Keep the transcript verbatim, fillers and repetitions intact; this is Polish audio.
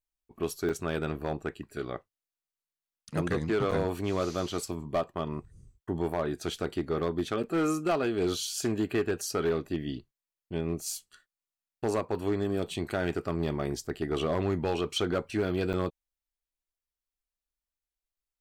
Po prostu jest na jeden wątek i tyle. Okay, dopiero okay. w New Adventures of Batman próbowali coś takiego robić, ale to jest dalej, wiesz, syndicated serial T V. Więc poza podwójnymi odcinkami to tam nie ma nic takiego, że o mój Boże, przegapiłem jeden odcinek.